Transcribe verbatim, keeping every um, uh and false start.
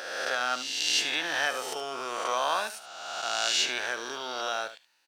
Um, she didn't have a four-wheel drive. Uh, she had a little uh,